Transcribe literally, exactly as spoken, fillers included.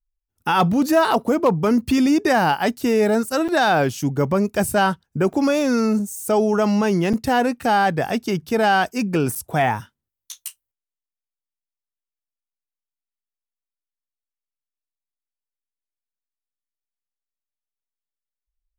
A Abuja akwai babban fili da ake rantsar da shugaban ƙasa da kuma yin sauran manyan taruka da ake kira Eagle Square.